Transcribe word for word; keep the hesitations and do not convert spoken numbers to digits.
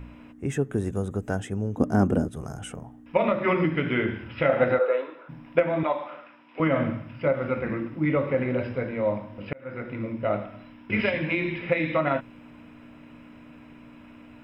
és a közigazgatási munka ábrázolása. Vannak jól működő szervezeteink, de vannak olyan szervezetek, hogy újra kell éleszteni a szervezeti munkát. tizenhét helyi tanács